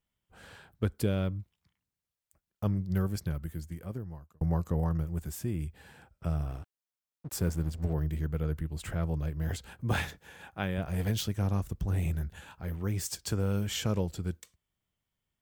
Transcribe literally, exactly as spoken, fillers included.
But um, I'm nervous now because the other Marco, Marco Arment with a C, uh, says that it's boring to hear about other people's travel nightmares. But I, uh, I eventually got off the plane and I raced to the shuttle to the